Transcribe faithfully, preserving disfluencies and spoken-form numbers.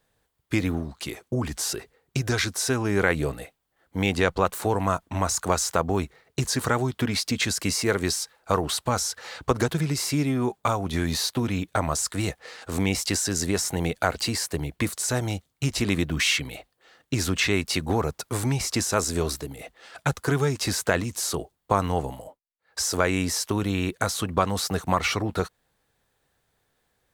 Переулки, улицы и даже целые районы. Медиаплатформа «Москва с тобой» и цифровой туристический сервис «Руспас» подготовили серию аудиоисторий о Москве вместе с известными артистами, певцами и телеведущими. Изучайте город вместе со звездами. Открывайте столицу по-новому. Свои истории о судьбоносных маршрутах